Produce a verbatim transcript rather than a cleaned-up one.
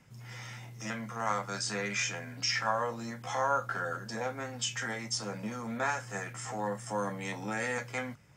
Improvisation. Charlie Parker demonstrates a new method for formulaic improvisation.